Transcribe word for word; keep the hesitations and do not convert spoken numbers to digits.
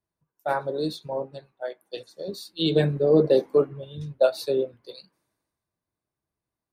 Families more than typefaces, even though they could mean the same thing.